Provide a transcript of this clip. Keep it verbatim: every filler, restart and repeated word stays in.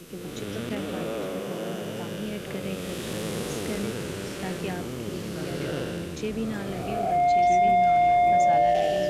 कि वो चित्र क्या काटते हैं, थोड़ा पानी ऐड करें, हल्का सा मिक्स करें ताकि आपकी मुझे भी ना लगे और अच्छे से मसाला रेडी